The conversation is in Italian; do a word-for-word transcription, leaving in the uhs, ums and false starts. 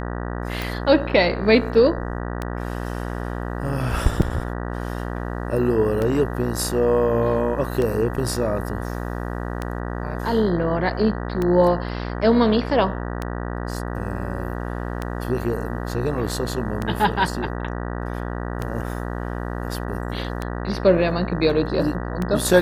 Ok, vai tu. Allora, io penso... Ok, ho pensato. Allora, il tuo è un mammifero? Eh, perché, sai che non lo so se è un mammifero, sì. Eh, aspetta. Risparmiamo anche biologia a questo punto.